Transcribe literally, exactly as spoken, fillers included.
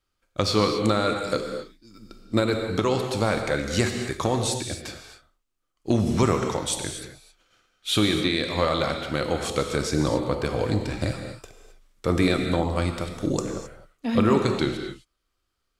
Alltså när, när ett brott verkar jättekonstigt, oerhört konstigt, så är det, har jag lärt mig ofta, ett signal på att det har inte hänt. Utan det är någon har hittat på det. Har du råkat ut